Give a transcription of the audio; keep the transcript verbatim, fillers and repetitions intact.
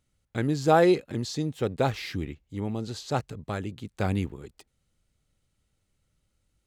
أمِس زاے أمۍ سٕنٛدۍ ژۄداہ شُرۍ، یِمو منٛزٕ سَتھ بالغی تانہِ وٲتۍ۔